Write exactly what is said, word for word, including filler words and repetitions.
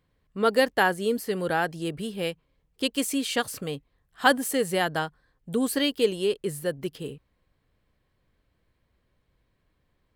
مگر تعظیم سے مراد یہ بھی ہے کہ کسی شخص میں حد سے زیادہ دوسرے کے لیے عزت دکھے۔